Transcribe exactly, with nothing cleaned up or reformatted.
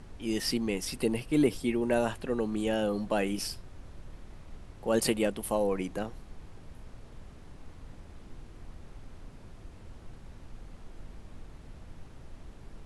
Y decime, si tenés que elegir una gastronomía de un país, ¿cuál sería tu favorita?